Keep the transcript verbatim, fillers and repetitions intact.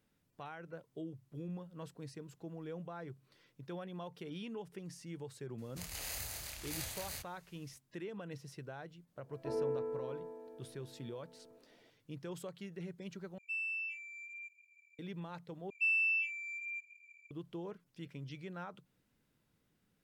parda ou puma, nós conhecemos como leão-baio. Então, é um animal que é inofensivo ao ser humano, ele só ataca em extrema necessidade para a proteção da prole, dos seus filhotes. Então, só que, de repente, o que acontece? Ele mata o produtor, fica indignado,